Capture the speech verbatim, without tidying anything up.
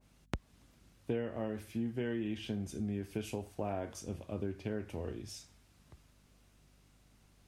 There are a few variations in the official flags of other territories.